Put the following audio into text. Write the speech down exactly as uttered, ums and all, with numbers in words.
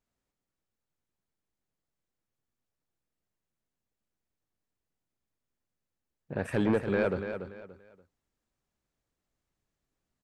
خلينا في الغدا.